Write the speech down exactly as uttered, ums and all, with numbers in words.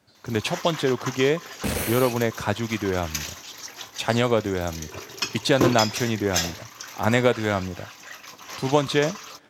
근데 첫 번째로 그게 여러분의 가족이 되어야 합니다. 자녀가 되어야 합니다. 믿지 않는 남편이 되어야 합니다. 아내가 되어야 합니다. 두 번째,